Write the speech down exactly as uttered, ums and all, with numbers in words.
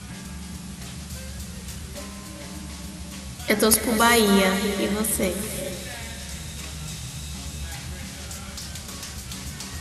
Eu torço pro Bahia. E você?